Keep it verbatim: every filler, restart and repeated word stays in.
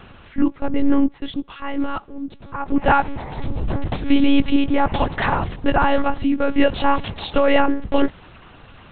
Flugverbindung zwischen Palma und Abu Dhabi. Willipedia Podcast mit allem, was Sie über Wirtschaft, Steuern und